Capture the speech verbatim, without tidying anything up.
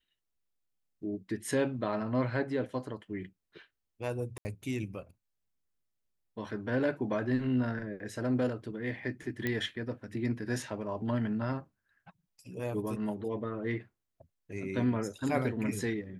وبتتساب على نار هادية لفترة طويلة. لا ده انت اكيل بقى. واخد بالك؟ وبعدين آه، يا سلام بقى لو تبقى ايه حتة ريش كده، فتيجي انت تسحب العضماية منها. لا يبقى بت- الموضوع بقى ايه، إيه، قمة قمة مسخرك كده. الرومانسية